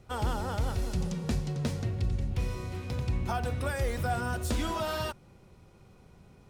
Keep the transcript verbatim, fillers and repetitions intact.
How to play that you are.